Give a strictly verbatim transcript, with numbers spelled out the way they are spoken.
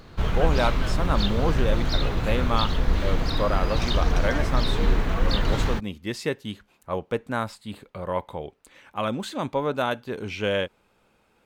Pohľad sa nám môže javiť ako téma, ktorá zažíva renesanciu posledných desiatich alebo pätnástich rokov. Ale musím vám povedať, že